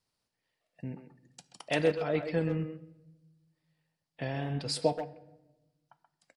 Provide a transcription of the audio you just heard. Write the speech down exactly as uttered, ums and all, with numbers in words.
an edit icon, and a swap